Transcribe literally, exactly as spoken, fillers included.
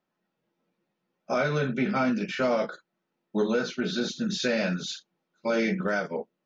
Island behind the chalk were less resistant sands, clay and gravel.